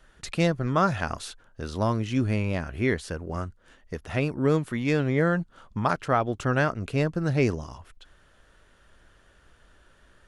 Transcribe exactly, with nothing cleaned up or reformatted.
"To camp in my house, as long as you hang out here," said one. "If there ain't room for you and yourn, my tribe will turn out and camp in the hayloft."